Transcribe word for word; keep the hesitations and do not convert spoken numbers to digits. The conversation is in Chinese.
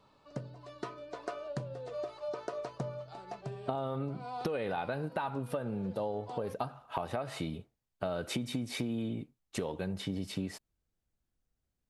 嗯，对啦，但是大部分都会是啊，好消息，呃，七七七九跟七七七